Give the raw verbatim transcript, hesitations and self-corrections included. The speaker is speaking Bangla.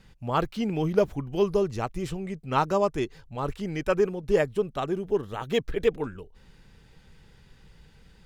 মার্কিন মহিলা ফুটবল দল জাতীয় সঙ্গীত না গাওয়াতে মার্কিন নেতাদের মধ্যে একজন তাদের উপর রাগে ফেটে পড়ল।